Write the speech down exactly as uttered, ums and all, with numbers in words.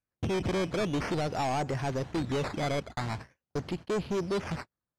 সেইবোৰৰ পৰা বেছিভাগ অহা দেখা যায় প্ৰিভিয়াছ ইয়াৰত অহা, গতিকে সেইবোৰ